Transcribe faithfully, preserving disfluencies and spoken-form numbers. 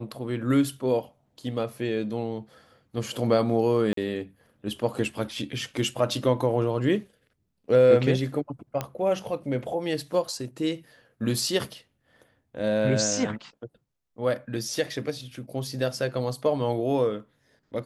trouver le sport qui m'a fait, dont, dont je suis tombé amoureux et le sport que je pratique, que je pratique encore aujourd'hui. Euh, mais Ok. j'ai commencé par quoi? Je crois que mes premiers sports, c'était le cirque. Le Euh, cirque. ouais, le cirque, je sais pas si tu considères ça comme un sport, mais en gros, euh, bah,